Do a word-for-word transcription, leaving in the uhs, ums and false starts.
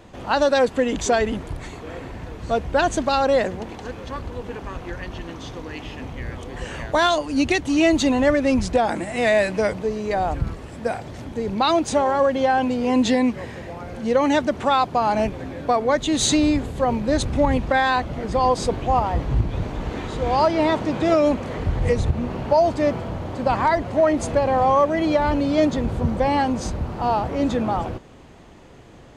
I thought that was pretty exciting. But that's about it. Let's talk a little bit about your engine installation here. As we look well, you get the engine and everything's done. Uh, the, the, uh, the, the mounts are already on the engine. You don't have the prop on it. But what you see from this point back is all supplied. So all you have to do is bolt it to the hard points that are already on the engine from Van's uh, engine mount.